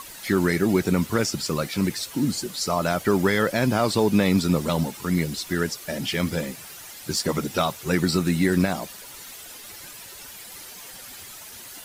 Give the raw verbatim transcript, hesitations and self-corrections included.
Curator with an impressive selection of exclusive, sought-after, rare, and household names in the realm of premium spirits and champagne. Discover the top flavors of the year now.